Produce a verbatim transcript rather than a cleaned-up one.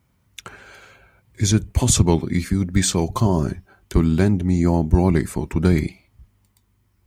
Is it possible, if you'd be so kind, to lend me your brolly for today?